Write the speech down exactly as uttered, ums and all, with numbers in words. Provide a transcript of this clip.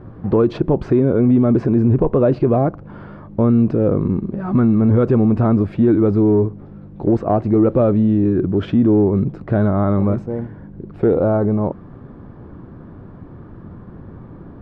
Deutsch-Hip-Hop-Szene irgendwie mal ein bisschen in diesen Hip-Hop-Bereich gewagt. Und ähm, ja, man, man hört ja momentan so viel über so großartige Rapper wie Bushido und keine Ahnung was. Für, äh, genau.